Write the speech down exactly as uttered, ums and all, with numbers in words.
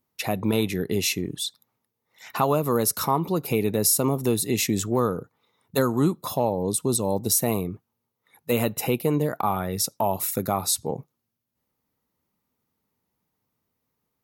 had major issues. However, as complicated as some of those issues were, their root cause was all the same. They had taken their eyes off the gospel.